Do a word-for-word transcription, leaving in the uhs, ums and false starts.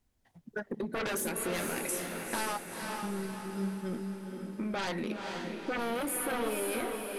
Porosa se llama eso. Ah, mm, vale. Puede ser.